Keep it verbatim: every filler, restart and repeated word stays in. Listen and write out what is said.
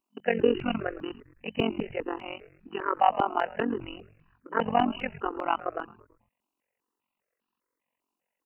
کنڈوشور مندر ایک ایسی جگہ ہے جہاں بابا مارکنڈ نے بھگوان شیو کا مراقبہ